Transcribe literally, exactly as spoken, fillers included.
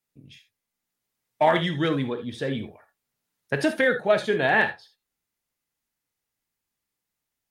Are you really what you say you are? That's a fair question to ask.